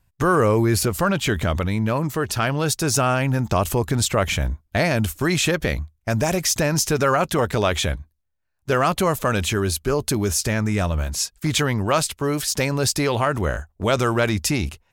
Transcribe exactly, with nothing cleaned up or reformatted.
Burrow is a furniture company known for timeless design and thoughtful construction, and free shipping, and that extends to their outdoor collection. Their outdoor furniture is built to withstand the elements, featuring rust-proof stainless steel hardware, weather-ready teak,